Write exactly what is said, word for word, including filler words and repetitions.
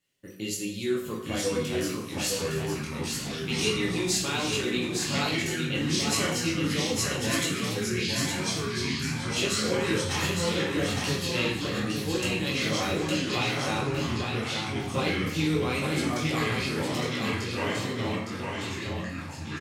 is the year for prioritizing your smile. Begin your new smile journey with Smile Journey and results results and just order your order your kit today for fourteen ninety-five and buy it out and buy it out. Buy your clear liners are